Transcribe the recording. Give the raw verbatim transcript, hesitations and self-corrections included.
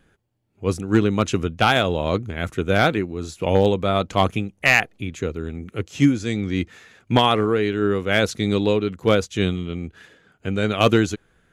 Wasn't really much of a dialogue after that. It was all about talking at each other and accusing the moderator of asking a loaded question, and and then others